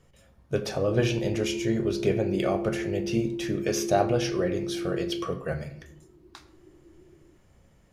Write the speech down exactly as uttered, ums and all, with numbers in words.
The television industry was given the opportunity to establish ratings for its programming.